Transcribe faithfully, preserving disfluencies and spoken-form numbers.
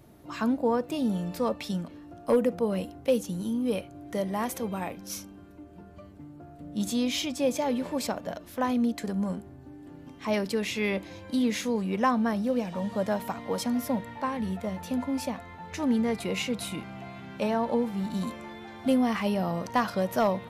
韩国电影作品 Old Boy 背景音乐 The Last Words， 以及世界家喻户晓的 Fly Me to the Moon， 还有就是艺术与浪漫优雅融合的法国香颂巴黎的天空下，著名的爵士曲 L O V E， 另外还有大合奏